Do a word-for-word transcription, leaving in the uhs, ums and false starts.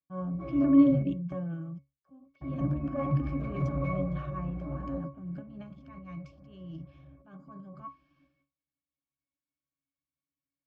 เอ่อ พี่ก็ไม่ได้เรียนอินเตอร์ พวกพี่และเพื่อน ๆ ก็คือจบโรงเรียนไทย แต่ว่าแต่ละคนก็มีหน้าที่การงานที่ดี บางคนเขาก็